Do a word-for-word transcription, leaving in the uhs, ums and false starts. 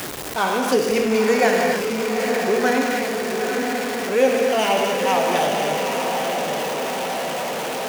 อ่านหนังสือพิมพ์มีหรือยังรู้ไหมเรื่องกลายเป็นข่าวใหญ่